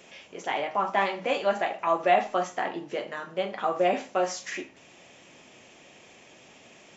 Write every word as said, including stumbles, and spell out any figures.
it's like that point of time then it was like our very first time in Vietnam then our very first trip